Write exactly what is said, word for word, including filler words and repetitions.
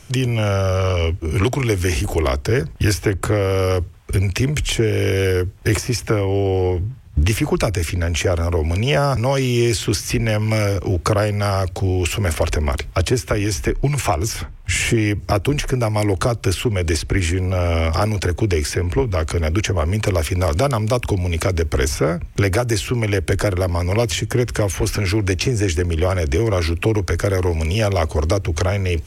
din uh, lucrurile vehiculate este că în timp ce există o dificultate financiară în România, noi susținem Ucraina cu sume foarte mari. Acesta este un fals și atunci când am alocat sume de sprijin anul trecut, de exemplu, dacă ne aducem aminte, la final de an, am dat comunicat de presă legat de sumele pe care le-am anulat și cred că a fost în jur de cincizeci de milioane de euro ajutorul pe care România l-a acordat Ucrainei